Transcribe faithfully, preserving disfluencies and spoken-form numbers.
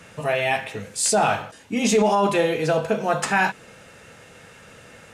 Very accurate. So usually what I'll do is I'll put my tap